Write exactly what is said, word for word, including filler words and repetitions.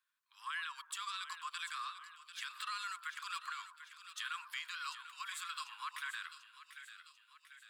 వాళ్ళ ఉద్యోగాలకు బదులుగా యంత్రాలను పెట్టుకున్నప్పుడు జనం వీధుల్లో పోలీసులతో మాట్లాడారు.